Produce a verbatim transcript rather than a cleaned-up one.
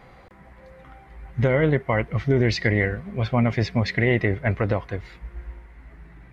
The early part of Luder's career was one of his most creative and productive.